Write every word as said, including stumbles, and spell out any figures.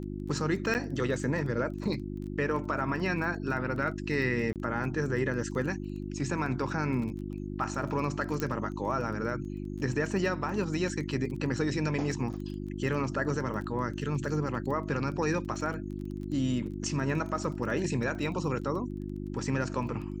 Pues ahorita yo ya cené, ¿verdad? Pero para mañana, la verdad que para antes de ir a la escuela, sí se me antojan pasar por unos tacos de barbacoa, la verdad. Desde hace ya varios días que, que, que me estoy diciendo a mí mismo, quiero unos tacos de barbacoa, quiero unos tacos de barbacoa, pero no he podido pasar. Y si mañana paso por ahí, si me da tiempo sobre todo, pues sí me las compro.